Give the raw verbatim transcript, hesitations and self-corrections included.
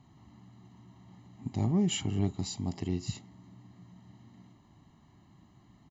давай шрека смотреть